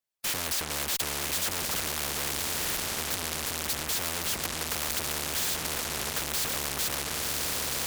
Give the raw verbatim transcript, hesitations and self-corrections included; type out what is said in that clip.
lots of life stories. It's wonderful how they put things themselves, but look after those when it comes to alongside them.